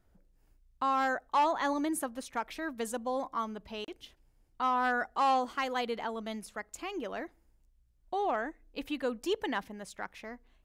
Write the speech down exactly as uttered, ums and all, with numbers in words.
Are all elements of the structure visible on the page? Are all highlighted elements rectangular? Or, if you go deep enough in the structure,